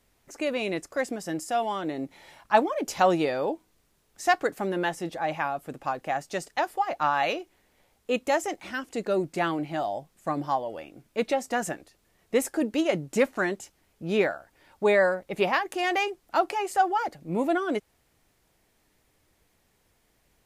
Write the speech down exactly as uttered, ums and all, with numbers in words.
Thanksgiving, it's Christmas, and so on. And I want to tell you, separate from the message I have for the podcast, just F Y I, it doesn't have to go downhill from Halloween. It just doesn't. This could be a different year where if you had candy, okay, so what? Moving on.